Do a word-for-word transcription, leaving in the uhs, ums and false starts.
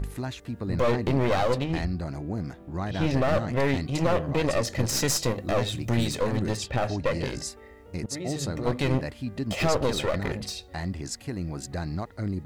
flush people in but hiding in reality, and on a whim, right he's not very, he's not been as consistent as Breeze over this past decade. It's Breeze also likely that he didn't countless records, and his killing was done not only